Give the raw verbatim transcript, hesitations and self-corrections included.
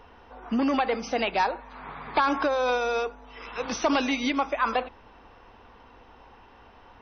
mënuma dem Sénégal tant que sama li yi ma fi am rek